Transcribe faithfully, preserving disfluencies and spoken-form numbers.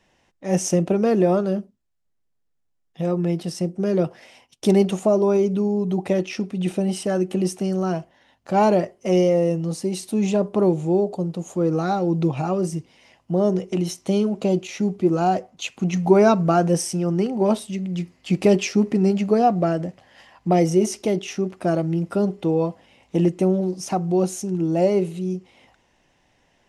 É sempre melhor, né? Realmente é sempre melhor. Que nem tu falou aí do, do ketchup diferenciado que eles têm lá. Cara, é, não sei se tu já provou quando tu foi lá, o do House. Mano, eles têm um ketchup lá, tipo de goiabada, assim. Eu nem gosto de, de, de ketchup nem de goiabada. Mas esse ketchup, cara, me encantou. Ó. Ele tem um sabor assim leve.